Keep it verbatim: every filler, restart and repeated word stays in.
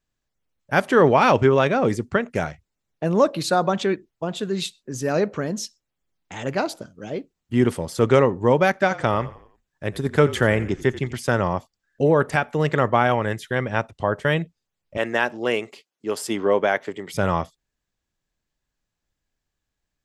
After a while, people are like, oh, he's a print guy. And look, you saw a bunch of bunch of these Azalea prints at Augusta, right? Beautiful. So go to Rhoback dot com, enter the code TRAIN, get fifteen percent off, or tap the link in our bio on Instagram at the Par Train, and that link, you'll see Rhoback fifteen percent off.